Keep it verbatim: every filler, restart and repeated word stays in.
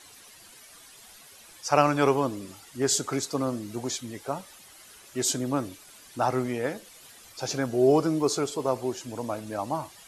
사랑하는 여러분, 예수 그리스도는 누구십니까? 예수님은 나를 위해 자신의 모든 것을 쏟아부으심으로 말미암아